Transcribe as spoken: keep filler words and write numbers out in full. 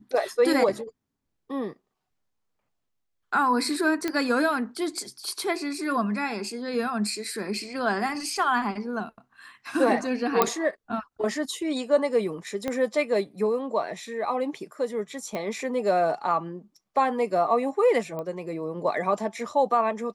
对，所以我对，就嗯。啊，我是说这个游泳，这这确实是我们这儿也是，就游泳池水是热的，但是上来还是冷，对，就是还，我是嗯我是去一个那个泳池，就是这个游泳馆是奥林匹克，就是之前是那个啊、嗯办那个奥运会的时候的那个游泳馆，然后它之后办完之后